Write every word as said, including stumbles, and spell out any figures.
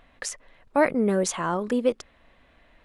Martin knows how. Leave it.